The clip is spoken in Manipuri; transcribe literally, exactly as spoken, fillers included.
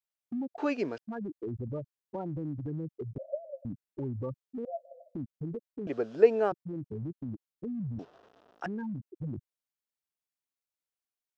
ꯃꯈꯣꯏꯒꯤ ꯃꯁꯥꯒꯤ ꯑꯣꯏꯕ ꯄꯥꯟꯗꯝꯒꯤꯗꯃꯛꯇ ꯑꯣꯏꯕ ꯍꯦꯟꯒꯠꯂꯤꯕ ꯂꯩꯉꯥꯛꯂꯣꯟ ꯇꯧꯕꯁꯤꯡ ꯑꯅꯥꯕ